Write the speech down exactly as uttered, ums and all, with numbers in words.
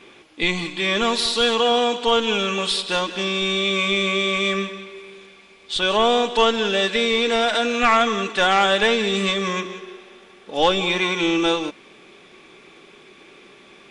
اهدنا الصراط المستقيم صراط الذين أنعمت عليهم غير المغضوب